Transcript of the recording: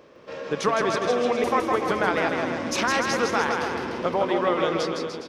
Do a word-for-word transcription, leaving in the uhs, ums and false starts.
The drive is all in front wing for Malia, tags the back of Ollie Rowland.